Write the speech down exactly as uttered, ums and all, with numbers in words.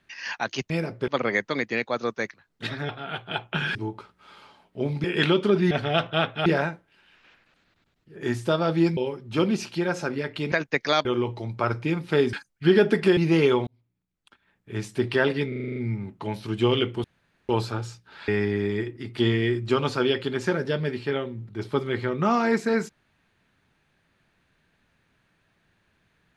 Aquí está Espérate. el reggaetón y tiene cuatro teclas. Facebook. Un vi- el otro día estaba viendo, yo ni siquiera sabía quién Está era, el teclado. pero lo compartí en Facebook. Fíjate que video, este, que alguien construyó, le puso cosas, eh, y que yo no sabía quiénes eran. Ya me dijeron, después me dijeron, no, ese es